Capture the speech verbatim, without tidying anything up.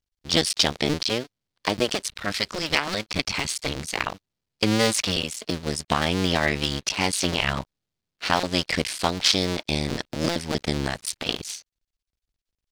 just jump into. I think it's perfectly valid to test things out. In this case, it was buying the R V, testing out how they could function and live within that space.